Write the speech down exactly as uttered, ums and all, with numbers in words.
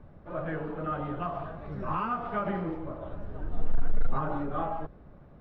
है उतना ही हक आपका भी मुझ पर। आज रात